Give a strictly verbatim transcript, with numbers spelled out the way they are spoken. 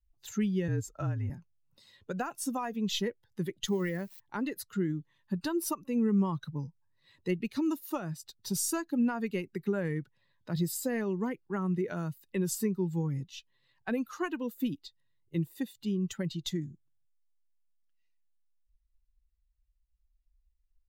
three years earlier. But that surviving ship, the Victoria, and its crew had done something remarkable. They'd become the first to circumnavigate the globe, that is, sail right round the Earth in a single voyage, an incredible feat in fifteen twenty-two.